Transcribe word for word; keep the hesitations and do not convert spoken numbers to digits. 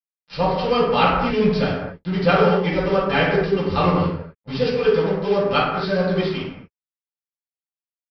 সবসময় বাড়তি নুন চায়। তুমি জানো এটা তোমার ডায়েটের জন্য ভালো নয়, বিশেষ করে যখন তোমার ব্লাড প্রেশার এত বেশি।